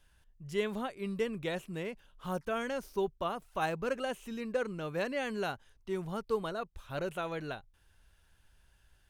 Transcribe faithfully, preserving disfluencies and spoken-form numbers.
जेव्हा इंडेन गॅसने हाताळण्यास सोपा फायबरग्लास सिलिंडर नव्याने आणला तेव्हा तो मला फारच आवडला.